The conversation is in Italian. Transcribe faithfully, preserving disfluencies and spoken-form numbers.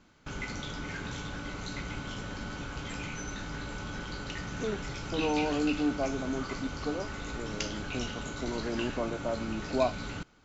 Sono venuto in Italia da molto piccolo, nel senso che sono venuto all'età di quattro